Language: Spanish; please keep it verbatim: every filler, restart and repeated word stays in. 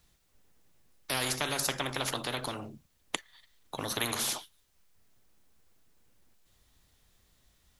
Ahí está la- exactamente la frontera con, con los gringos.